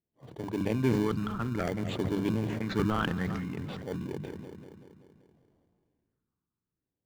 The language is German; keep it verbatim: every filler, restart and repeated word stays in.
Auf dem Gelände wurden Anlagen zur Gewinnung von Solarenergie installiert.